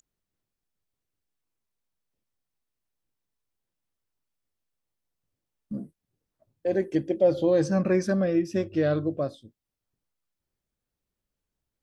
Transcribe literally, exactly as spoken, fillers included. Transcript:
Eric, ¿qué te pasó? Esa risa me dice que algo pasó.